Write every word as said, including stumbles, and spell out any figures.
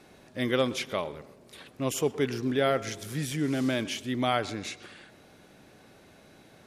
em grande escala. Não só pelos milhares de visionamentos de imagens